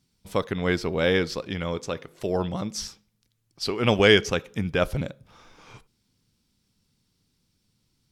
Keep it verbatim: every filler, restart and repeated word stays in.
fucking ways away. Is, you know, it's like four months. So in a way, it's like indefinite.